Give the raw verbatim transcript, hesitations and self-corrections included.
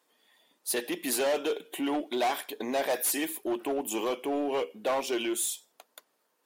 Cet épisode clôt l'arc narratif autour du retour d'Angelus.